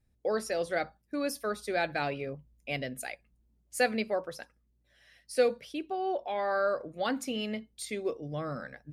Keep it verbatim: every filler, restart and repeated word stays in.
or sales rep who is first to add value and insight. seventy-four percent. So people are wanting to learn.